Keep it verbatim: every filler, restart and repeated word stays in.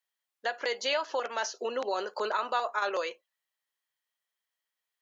La preĝejo formas unuon kun ambaŭ aloj.